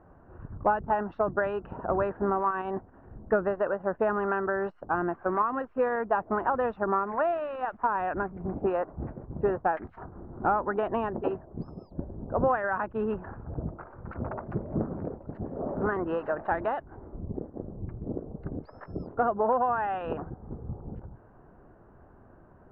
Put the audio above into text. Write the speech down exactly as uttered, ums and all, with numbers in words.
A lot of times she'll break away from the line, go visit with her family members. Um, if her mom was here, definitely, oh, there's her mom way up high. I don't know if you can see it through the fence. Oh, we're getting antsy. Good boy, Rocky. Come on, Diego, target. Good boy.